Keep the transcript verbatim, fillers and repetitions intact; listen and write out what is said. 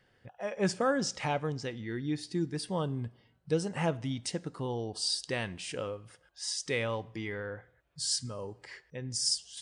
As far as taverns that you're used to, this one doesn't have the typical stench of stale beer, smoke, and